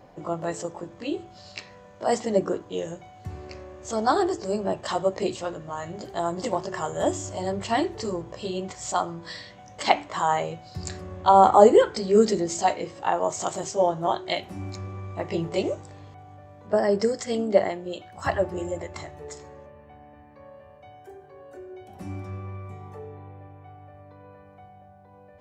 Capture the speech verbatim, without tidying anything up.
gone by so quickly, but it's been a good year. So now I'm just doing my cover page for the month. I'm using watercolors and I'm trying to paint some cacti. Uh, I'll leave it up to you to decide if I was successful or not at my painting, but I do think that I made quite a brilliant attempt.